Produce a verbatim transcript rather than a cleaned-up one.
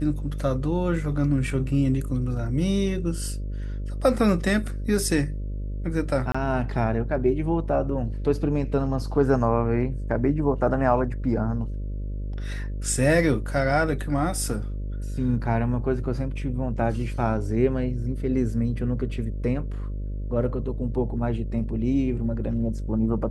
no computador, jogando um joguinho ali com os meus amigos. Só passando tempo. E você? Como é que você tá? Ah, cara, eu acabei de voltar do. Tô experimentando umas coisas novas aí. Acabei de voltar da minha aula de piano. Sério? Caralho, que massa. Sim, cara, é uma coisa que eu sempre tive vontade de fazer, mas infelizmente eu nunca tive tempo. Agora que eu tô com um pouco mais de tempo livre, uma graninha disponível para